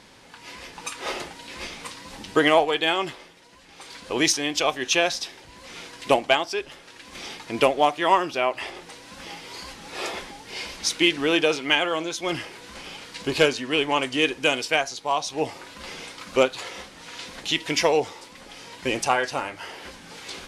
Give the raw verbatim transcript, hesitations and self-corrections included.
Bring it all the way down, at least an inch off your chest. Don't bounce it, and don't lock your arms out. Speed really doesn't matter on this one because you really want to get it done as fast as possible, but keep control the entire time.